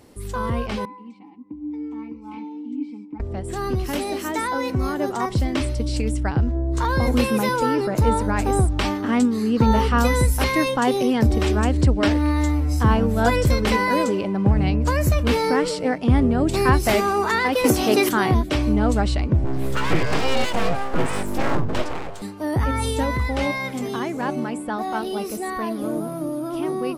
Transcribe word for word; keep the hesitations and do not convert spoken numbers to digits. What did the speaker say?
I am Asian. I love Asian breakfast because it has a lot of options to choose from. Always my favorite is rice. I'm leaving the house after five A M to drive to work. I love to leave early in the morning. With fresh air and no traffic, I can take time, no rushing. It's so cold and I wrap myself up like a spring roll. Can't wait